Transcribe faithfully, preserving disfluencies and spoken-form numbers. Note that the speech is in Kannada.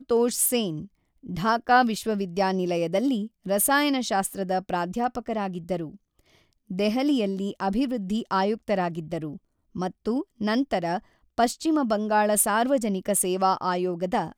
ಅಶುತೋಷ್ ಸೇನ್, ಢಾಕಾ ವಿಶ್ವವಿದ್ಯಾನಿಲಯದಲ್ಲಿ ರಸಾಯನಶಾಸ್ತ್ರದ ಪ್ರಾಧ್ಯಾಪಕರಾಗಿದ್ದರು, ದೆಹಲಿಯಲ್ಲಿ ಅಭಿವೃದ್ಧಿ ಆಯುಕ್ತರಾಗಿದ್ದರು ಮತ್ತು ನಂತರ ಪಶ್ಚಿಮ ಬಂಗಾಳ ಸಾರ್ವಜನಿಕ ಸೇವಾ ಆಯೋಗದ